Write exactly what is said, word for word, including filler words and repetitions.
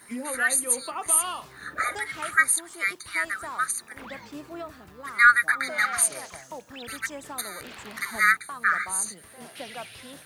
于浩然有法宝，跟孩子出去一拍照，你的皮肤又很辣，对。我朋友就介绍了我一支很棒的保养品，你整个皮肤